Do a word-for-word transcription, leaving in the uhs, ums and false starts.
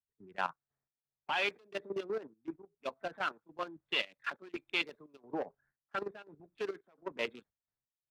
입니다. 바이든 대통령은 미국 역사상 두 번째 가톨릭계 대통령으로 항상 묵주를 차고 매주